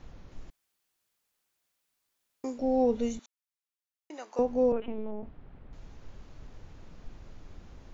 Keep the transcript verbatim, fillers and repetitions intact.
голос Дина Гагарина.